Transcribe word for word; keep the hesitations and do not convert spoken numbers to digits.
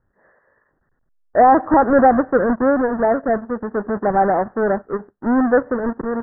Er konnte mir da ein bisschen entgehen und gleichzeitig ist es jetzt mittlerweile auch so, dass ich ihm ein bisschen entgehen